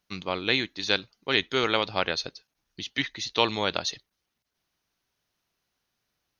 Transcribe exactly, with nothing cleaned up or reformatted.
andval leiutisel olid pöörlevad harjased, mis pühkisid tolmu edasi.